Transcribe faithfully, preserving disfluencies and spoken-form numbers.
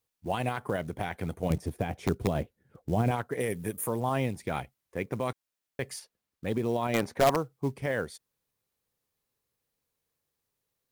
Why not grab the pack and the points if that's your play? Why not for Lions guy? Take the Bucs six. Maybe the Lions cover. Who cares?